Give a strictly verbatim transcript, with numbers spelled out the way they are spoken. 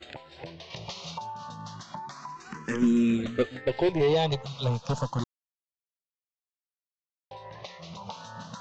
تقول لي يعني كيف أكل